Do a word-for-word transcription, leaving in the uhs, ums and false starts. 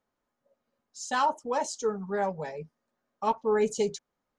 South Western Railway operates a